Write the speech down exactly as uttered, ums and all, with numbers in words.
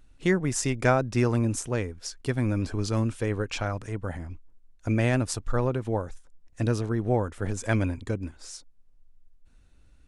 Here we see God dealing in slaves, giving them to his own favorite child Abraham, a man of superlative worth, and as a reward for his eminent goodness.